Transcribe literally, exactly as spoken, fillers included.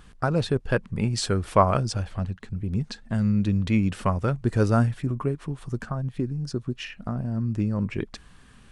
I let her pet me so far as I find it convenient, and indeed farther, because I feel grateful for the kind feelings of which I am the object.